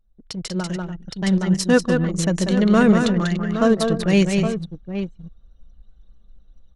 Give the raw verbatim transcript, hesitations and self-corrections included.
into life. The flames encircled me so that in a moment my clothes were blazing.